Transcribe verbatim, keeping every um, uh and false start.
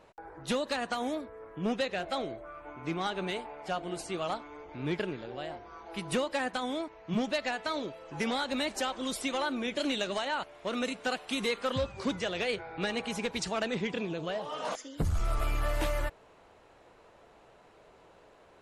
जो कहता हूँ मुंह पे कहता हूँ, दिमाग में चापलूसी वाला मीटर नहीं लगवाया। कि जो कहता हूँ मुंह पे कहता हूँ, दिमाग में चापलूसी वाला मीटर नहीं लगवाया। और मेरी तरक्की देखकर लोग खुद जल गए, मैंने किसी के पिछवाड़े में हीटर नहीं लगवाया।